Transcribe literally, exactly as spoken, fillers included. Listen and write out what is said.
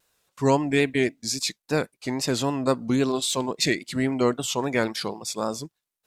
From diye bir dizi çıktı. İkinci sezon da bu yılın sonu, şey iki bin yirmi dördün sonu gelmiş olması lazım.